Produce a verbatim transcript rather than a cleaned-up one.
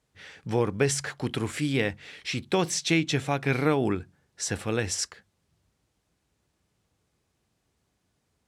Vorbesc cu trufie și toți cei ce fac răul se fălesc.